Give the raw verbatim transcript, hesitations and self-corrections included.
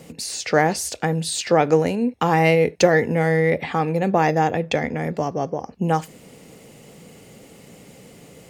stressed, I'm struggling, I don't know how I'm going to buy that, I don't know, blah, blah, blah. Nothing.